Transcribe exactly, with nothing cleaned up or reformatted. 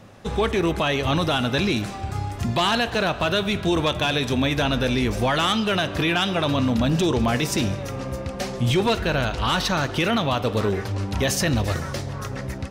ಕೋಟಿ ರೂಪಾಯಿ ಅನುದಾನದಲ್ಲಿ ಬಾಲಕರ ಪದವಿ ಪೂರ್ವ ಕಾಲೇಜು ಮೈದಾನದಲ್ಲಿ ಒಳಾಂಗಣ ಕ್ರೀಡಾಂಗಣವನ್ನು ಮಂಜೂರು ಮಾಡಿಸಿ ಯುವಕರ ಆಶಾ ಕಿರಣವಾದವರು ಎಸ್ ಎನ್ ಅವರು.